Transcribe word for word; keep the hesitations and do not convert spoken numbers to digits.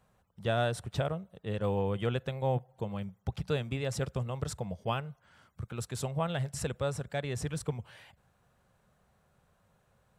ya escucharon, pero yo le tengo como un poquito de envidia a ciertos nombres como Juan, porque los que son Juan, la gente se le puede acercar y decirles como,